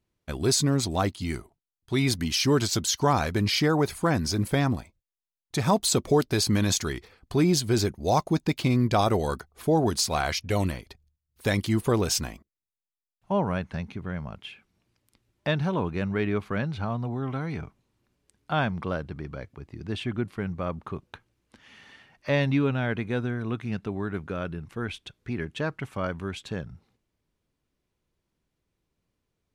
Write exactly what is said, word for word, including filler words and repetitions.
Listeners like you. Please be sure to subscribe and share with friends and family. To help support this ministry, please visit walkwiththeking.org forward slash donate. Thank you for listening. All right, thank you very much. And hello again, radio friends. How in the world are you? I'm glad to be back with you. This is your good friend Bob Cook. And you and I are together looking at the Word of God in First Peter chapter five, verse ten.